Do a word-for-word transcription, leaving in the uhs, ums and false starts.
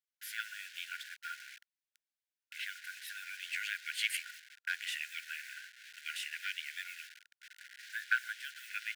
Azione di Nostradamo. Che è un tradizione di Giuseppe Pacifico, anche se riguarda il Val Sinemani, è vero, no? È stato aggiunto una